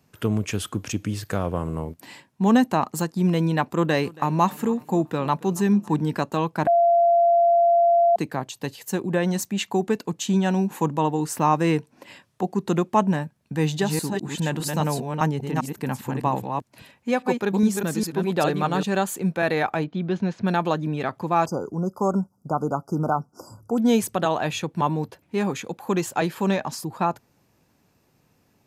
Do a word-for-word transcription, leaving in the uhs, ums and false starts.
k tomu Česku připískávám. No. Moneta zatím není na prodej a Mafru koupil na podzim podnikatel Karel Tykač. Teď chce údajně spíš koupit od Číňanů fotbalovou Slávii. Pokud to dopadne, ve Žďasu už nedostanou ani ty nástky na fotbal. Jako první jsme vyzpovídali manažera z Impéria í té biznesmena Vladimíra Kováře Unicorn Davida Kimra. Pod něj spadal e-shop Mamut, jehož obchody s iPhony a sluchátky